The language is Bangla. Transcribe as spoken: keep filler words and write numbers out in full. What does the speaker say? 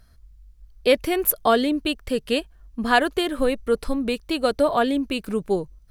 এথেন্স অলিম্পিক থেকে ভারতের হয়ে প্রথম ব্যক্তিগত অলিম্পিক রুপো